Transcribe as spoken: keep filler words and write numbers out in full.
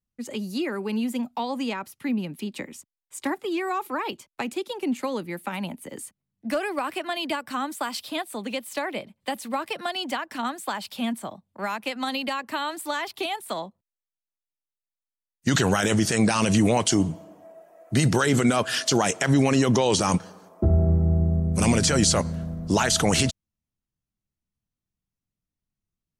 a year when using all the app's premium features. Start the year off right by taking control of your finances. Go to rocketmoney.com slash cancel to get started. That's rocketmoney.com slash cancel. rocketmoney.com slash cancel. You can write everything down if you want to. Be brave enough to write every one of your goals down. But I'm going to tell you something. Life's going to hit you.